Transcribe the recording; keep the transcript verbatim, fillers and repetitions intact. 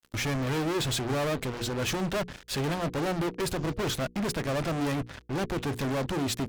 José Moredes aseguraba que desde la Xunta seguirán apoyando esta propuesta y destacaba también la potencialidad turística